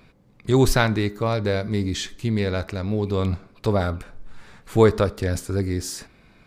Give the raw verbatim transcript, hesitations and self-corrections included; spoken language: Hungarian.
jó szándékkal, de mégis kíméletlen módon tovább folytatja ezt az egész